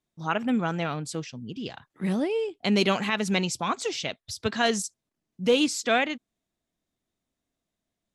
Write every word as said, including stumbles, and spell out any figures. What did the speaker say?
a lot of them run their own social media. Really? And they don't have as many sponsorships because they started